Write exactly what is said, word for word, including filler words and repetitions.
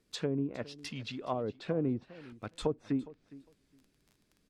attorney at T G R Attorneys, Matotsi